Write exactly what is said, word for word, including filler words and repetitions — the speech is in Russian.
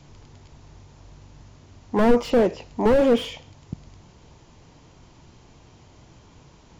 Молчать можешь?